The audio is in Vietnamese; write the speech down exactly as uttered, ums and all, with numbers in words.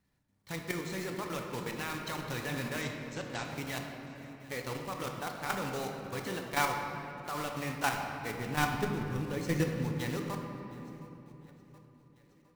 Thành tựu xây dựng pháp luật của Việt Nam trong thời gian gần đây rất đáng ghi nhận. Hệ thống pháp luật đã khá đồng bộ với chất lượng cao, tạo lập nền tảng để Việt Nam tiếp tục hướng tới xây dựng một nhà nước pháp